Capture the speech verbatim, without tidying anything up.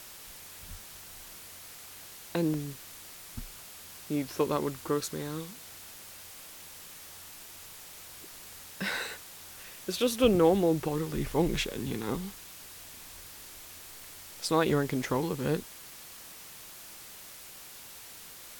And you thought that would gross me out? It's just a normal bodily function, you know? It's not like you're in control of it.